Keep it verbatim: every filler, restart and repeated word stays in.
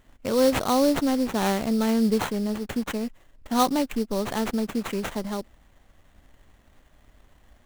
It was always my desire and my ambition as a teacher to help my pupils as my teachers had helped